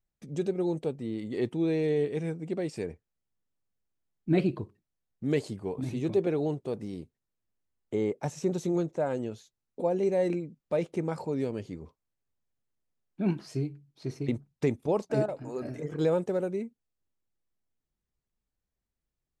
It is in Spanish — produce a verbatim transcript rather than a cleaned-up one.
Yo te pregunto a ti, eh, ¿tú de, eres de qué país eres? México, México. Si yo te México. pregunto a ti, eh, hace ciento cincuenta años, ¿cuál era el país que más jodió a México? Mm, sí, sí, ¿Te, sí. im- te Eh, importa o es eh, relevante para ti?